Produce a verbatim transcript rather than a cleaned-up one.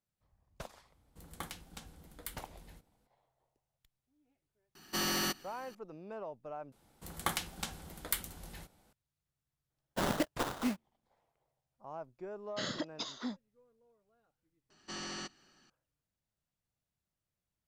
Trying for the middle, but I'm... I'll have good luck and then...